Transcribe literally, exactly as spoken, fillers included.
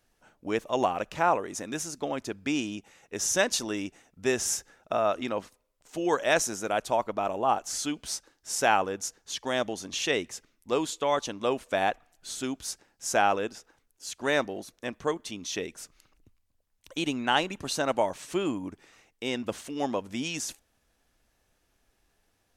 with a lot of calories. And this is going to be essentially this, uh, you know, four S's that I talk about a lot: soups, salads, scrambles, and shakes. Low starch and low fat, soups, salads, scrambles, and protein shakes. Eating ninety percent of our food in the form of these